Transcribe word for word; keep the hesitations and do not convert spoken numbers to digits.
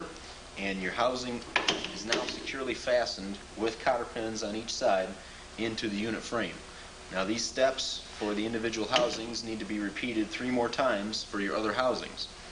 and your housing is now securely fastened with cotter pins on each side into the unit frame. Now these steps for the individual housings need to be repeated three more times for your other housings.